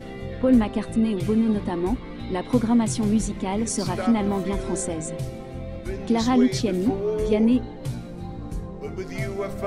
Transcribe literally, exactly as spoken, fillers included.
Paul McCartney ou Bono notamment, la programmation musicale sera finalement bien française. Clara Luciani, Vianney.